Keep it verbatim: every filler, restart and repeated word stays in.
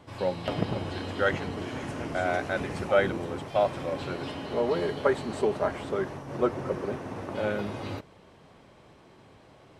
from integration, uh, and it's available as part of our service. Well, we're based in Saltash, so local company. Um,